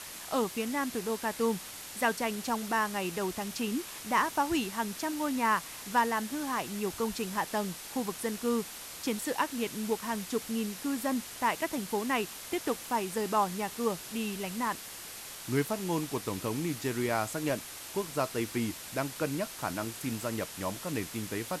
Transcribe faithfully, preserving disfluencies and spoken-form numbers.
Ở phía nam thủ đô Khartoum, giao tranh trong ba ngày đầu tháng chín đã phá hủy hàng trăm ngôi nhà và làm hư hại nhiều công trình hạ tầng, khu vực dân cư. Chiến sự ác liệt buộc hàng chục nghìn cư dân tại các thành phố này tiếp tục phải rời bỏ nhà cửa đi lánh nạn. Người phát ngôn của Tổng thống Nigeria xác nhận quốc gia Tây Phi đang cân nhắc khả năng xin gia nhập nhóm các nền kinh tế phát